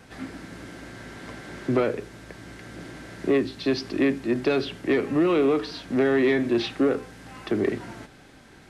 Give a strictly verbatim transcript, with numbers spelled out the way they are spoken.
but it's just, it, it does, it really looks very indescript to me.